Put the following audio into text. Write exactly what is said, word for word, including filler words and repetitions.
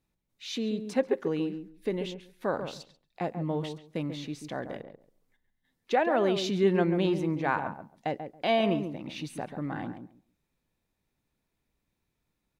She typically finished first at most things she started. Generally, she did an amazing job at anything she set her mind